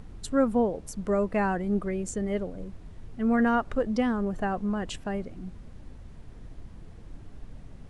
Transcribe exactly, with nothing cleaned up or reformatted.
Revolts broke out in Greece and Italy, and were not put down without much fighting.